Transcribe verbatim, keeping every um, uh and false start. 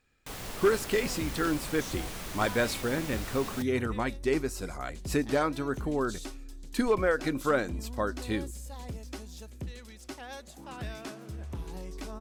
Chris Casey turns fifty. My best friend and co-creator Mike Davis and I sit down to record Two American Friends Part two.